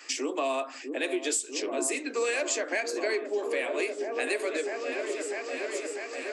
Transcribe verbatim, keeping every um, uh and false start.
Shruma, and if you just Shruma, perhaps it's a very poor family, and therefore the